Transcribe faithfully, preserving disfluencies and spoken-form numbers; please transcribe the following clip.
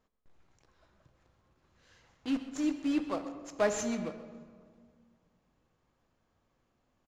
идти, Пипа, спасибо.